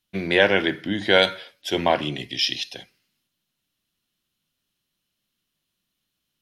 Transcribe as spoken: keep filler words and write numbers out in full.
mehrere Bücher zur Marinegeschichte.